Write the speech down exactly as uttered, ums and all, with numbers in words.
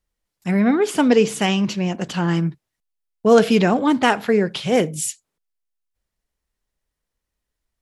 I remember somebody saying to me at the time, well, if you don't want that for your kids,